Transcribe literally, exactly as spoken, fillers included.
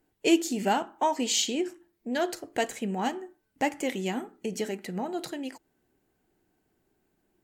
et qui va enrichir notre patrimoine bactérien et directement notre micro.